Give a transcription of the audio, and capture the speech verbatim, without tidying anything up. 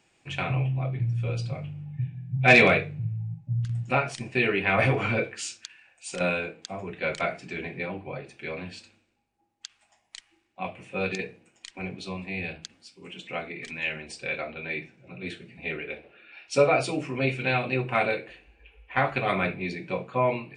channel like we did the first time. Anyway, that's in theory how it works. So I would go back to doing it the old way, to be honest. I preferred it when it was on here, so we'll just drag it in there instead underneath, and at least we can hear it then. So that's all from me for now. Neil Paddock, how can I make music dot com.